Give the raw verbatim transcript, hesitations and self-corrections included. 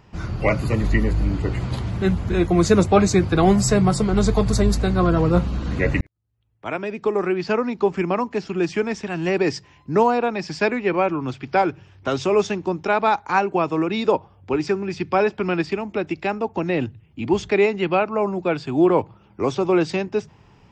¿Cuántos años tiene este muchacho? Eh, como dicen los polis, entre once, más o menos, no sé cuántos años tenga, la verdad. Paramédicos lo revisaron y confirmaron que sus lesiones eran leves. No era necesario llevarlo a un hospital. Tan solo se encontraba algo adolorido. Policías municipales permanecieron platicando con él y buscarían llevarlo a un lugar seguro. Los adolescentes